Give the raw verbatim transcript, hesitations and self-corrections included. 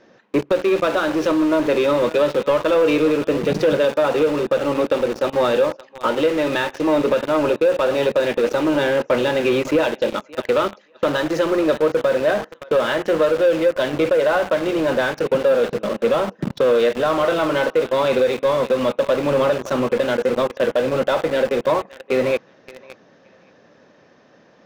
இப்போதைக்கு பார்த்தா அஞ்சு சம் தான் தெரியும். ஓகேவா? ஸோ டோட்டலாக ஒரு இருபது இருபத்தஞ்சு டெஸ்ட் எழுதுறப்ப அதுவே உங்களுக்கு பார்த்தீங்கன்னா நூற்றம்பது சம் ஆயிரும். அதுலேயே நீங்கள் மேக்ஸிமம் வந்து பார்த்தீங்கன்னா உங்களுக்கு பதினேழு பதினெட்டு சம் பண்ணலாம், நீங்கள் ஈஸியாக அடிச்சிடலாம். ஓகேவா? ஸோ அந்த அஞ்சு சம் நீங்கள் போட்டு பாருங்க. ஸோ ஆன்சர் வருதோ இல்லையோ கண்டிப்பாக ஏதாவது பண்ணி நீங்கள் அந்த ஆன்சர் கொண்டு வர வச்சுருக்கோம். ஓகேவா? ஸோ எல்லா மாடல் நம்ம நடத்திருக்கோம் இது வரைக்கும். ஓகே, மொத்தம் பதிமூணு மாடல் சம் கிட்ட நடத்திருக்கோம். சரி, பதிமூணு டாபிக் நடத்திருக்கோம். இது நீங்கள்